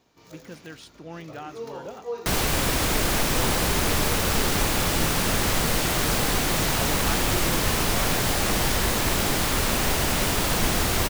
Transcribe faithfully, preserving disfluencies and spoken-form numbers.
because they're storing God's word up.